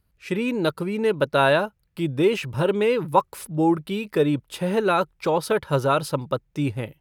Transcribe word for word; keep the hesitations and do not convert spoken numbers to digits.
श्री नक़वी ने बताया कि देश भर में वक़्फ़ बोर्ड की करीब छह लाख चौसठ हजार संपत्ति हैं।